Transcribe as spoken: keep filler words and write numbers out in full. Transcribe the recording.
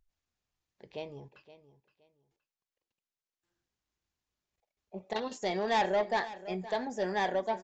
Pequeño. Estamos en una roca, estamos en una roca